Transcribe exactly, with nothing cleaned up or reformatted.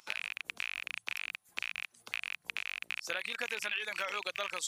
saraakiil ka tirsan ciidanka xoogga dalka